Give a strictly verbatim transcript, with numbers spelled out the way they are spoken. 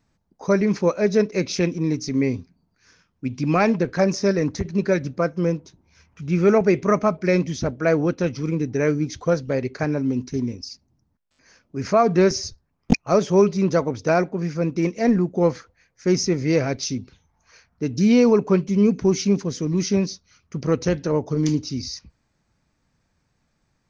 calling for urgent action in Letsimeng. We demand the Council and Technical Department to develop a proper plan to supply water during the dry weeks caused by the canal maintenance. Without this, households in Jacobsdal, Koffiefontein and Lukhof face severe hardship. The D A will continue pushing for solutions to protect our communities.